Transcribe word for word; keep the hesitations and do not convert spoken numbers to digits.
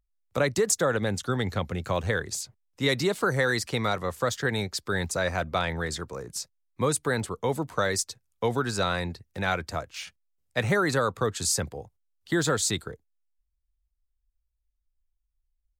But I did start a men's grooming company called Harry's. The idea for Harry's came out of a frustrating experience I had buying razor blades. Most brands were overpriced, overdesigned, and out of touch. At Harry's, our approach is simple. Here's our secret.